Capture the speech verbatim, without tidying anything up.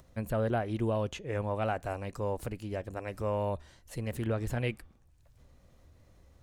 Entzaudela hiru ahots egongo gala eta nahiko frikiak eta nahiko zinefiloak izanik,